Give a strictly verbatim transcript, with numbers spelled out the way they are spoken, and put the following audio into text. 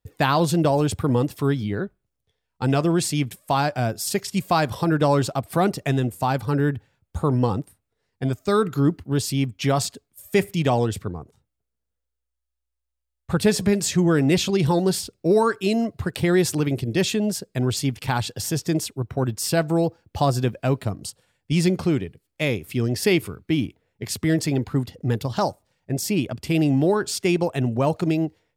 one thousand dollars per month for a year. Another received five, uh, six thousand five hundred dollars upfront and then five hundred dollars per month. And the third group received just fifty dollars per month. Participants who were initially homeless or in precarious living conditions and received cash assistance reported several positive outcomes. These included A, feeling safer, B, experiencing improved mental health, and C, obtaining more stable and welcoming